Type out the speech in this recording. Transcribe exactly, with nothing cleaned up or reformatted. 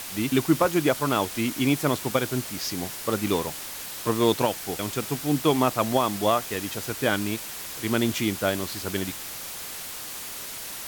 L'equipaggio di Afronauti iniziano a scopare tantissimo fra di loro, proprio troppo. A un certo punto Mata Mwambwa, che ha diciassette anni, rimane incinta e non si sa bene di